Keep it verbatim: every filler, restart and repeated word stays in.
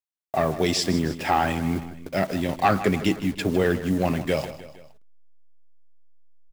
are wasting your time, uh, you know, aren't going to get you to where you want to go.